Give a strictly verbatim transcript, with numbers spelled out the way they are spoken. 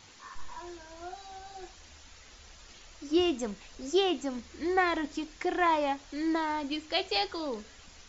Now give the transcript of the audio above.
Едем, едем на руки края на дискотеку.